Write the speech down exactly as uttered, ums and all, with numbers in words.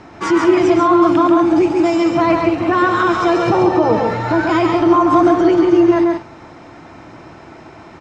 Hier is een ander van de drie tweeënvijftig, Daan Artje Koko. Dan kijkt de man van de drie tien.